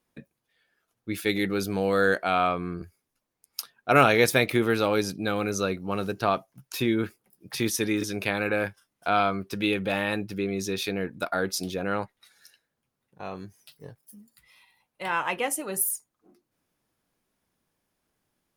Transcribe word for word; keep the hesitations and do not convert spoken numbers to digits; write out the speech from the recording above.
we figured was more, um, I don't know, I guess Vancouver is always known as like one of the top two two cities in Canada um, to be a band, to be a musician, or the arts in general. Um, yeah. Yeah, I guess it was